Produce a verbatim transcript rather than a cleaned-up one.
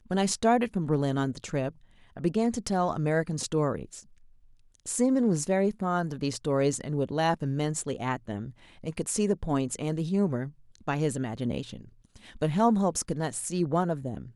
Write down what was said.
When I started from Berlin on the trip, I began to tell American stories. Seaman was very fond of these stories and would laugh immensely at them and could see the points and the humor by his imagination. But Helmholtz could not see one of them.